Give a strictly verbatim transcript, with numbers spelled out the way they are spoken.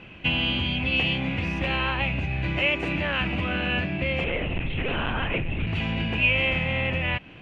Besides, it's not worth it. Try. Yeah.